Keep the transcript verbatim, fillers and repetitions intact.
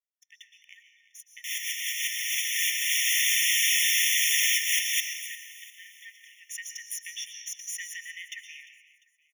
Assistant specialist says in an interview.